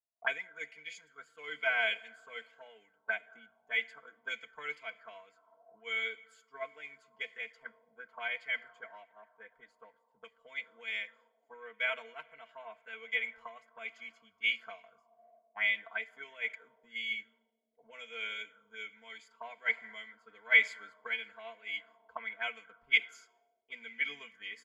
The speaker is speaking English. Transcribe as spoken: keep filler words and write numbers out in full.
I think the conditions were so bad and so cold that the Daytona, the, the prototype cars were struggling to get their temp, the tyre temperature up after their pit stops to the point where for about a lap and a half they were getting passed by G T D cars. And I feel like the one of the, the most heartbreaking moments of the race was Brendan Hartley coming out of the pits in the middle of this